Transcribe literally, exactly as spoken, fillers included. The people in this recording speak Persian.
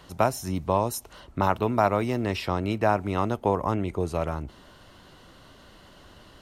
بس زیباست مردم برای نشانی در میان قرآن میگذارند.